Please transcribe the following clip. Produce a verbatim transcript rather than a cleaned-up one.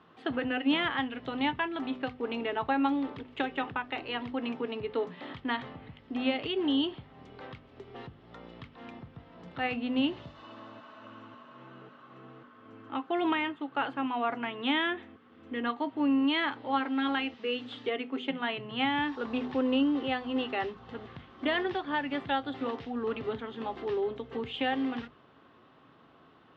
Sebenarnya undertone-nya kan lebih ke kuning dan aku emang cocok pakai yang kuning-kuning gitu. Nah, dia ini kayak gini. Aku lumayan suka sama warnanya. Dan aku punya warna light beige dari cushion lainnya, lebih kuning yang ini kan. Dan untuk harga seratus dua puluh di bawah seratus lima puluh untuk cushion menurut